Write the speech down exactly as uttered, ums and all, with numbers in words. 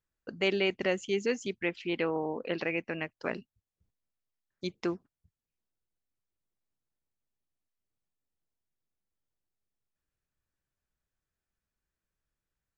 De letras y eso sí prefiero el reggaetón actual. ¿Y tú?